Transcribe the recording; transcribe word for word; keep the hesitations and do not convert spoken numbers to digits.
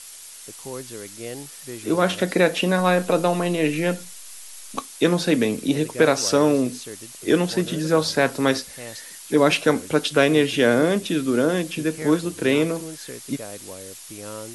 Eu acho que a creatina ela é para dar uma energia, eu não sei bem, e recuperação, eu não sei te dizer ao certo, mas eu acho que é para te dar energia antes, durante e depois do treino. E